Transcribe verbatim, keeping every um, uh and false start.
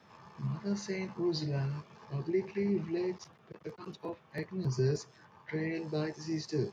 Mother Saint Ursula publicly relates the account of Agnes's trial by the sisters.